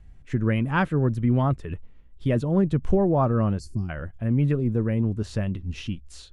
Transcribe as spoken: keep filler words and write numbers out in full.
Should rain afterwards be wanted, he has only to pour water on his fire, and immediately the rain will descend in sheets.